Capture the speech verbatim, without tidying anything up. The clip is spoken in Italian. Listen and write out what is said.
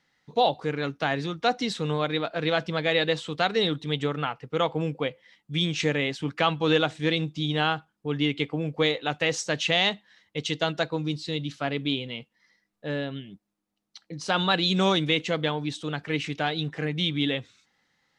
poco in realtà. I risultati sono arriva- arrivati magari adesso tardi nelle ultime giornate, però comunque vincere sul campo della Fiorentina vuol dire che comunque la testa c'è e c'è tanta convinzione di fare bene. Um, il San Marino invece abbiamo visto una crescita incredibile,